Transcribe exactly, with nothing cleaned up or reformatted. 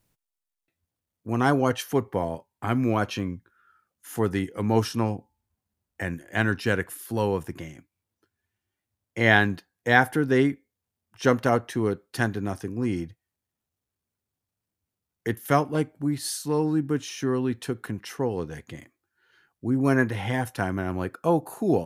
when I watch football, I'm watching for the emotional and energetic flow of the game. And after they jumped out to a ten to nothing lead, it felt like we slowly but surely took control of that game. We went into halftime and I'm like, oh, cool.